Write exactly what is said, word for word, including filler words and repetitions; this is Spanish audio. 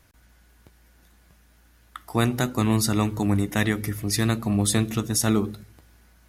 Cuenta con un salón comunitario que funciona como centro de salud.